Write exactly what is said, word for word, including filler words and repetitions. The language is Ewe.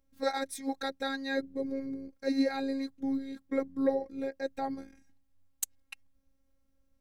Woƒe atiwo katã nye gbemumu eye alilikpo ʋi kple blɔ le etame.